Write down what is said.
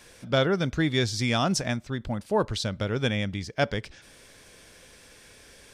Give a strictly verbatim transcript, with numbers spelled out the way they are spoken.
better than previous Xeons and three point four percent better than A M D's EPYC.